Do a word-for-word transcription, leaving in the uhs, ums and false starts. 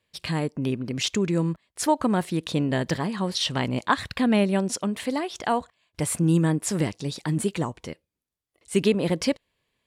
neben dem Studium, zwei Komma vier Kinder, drei Hausschweine, acht Chamäleons und vielleicht auch, dass niemand so wirklich an sie glaubte. Sie geben ihre Tipps